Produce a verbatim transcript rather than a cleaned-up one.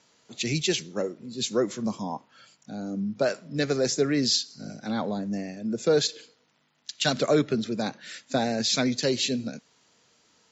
which he just wrote. He just wrote from the heart. Um, but nevertheless, there is uh, an outline there. And the first chapter opens with that uh, salutation, that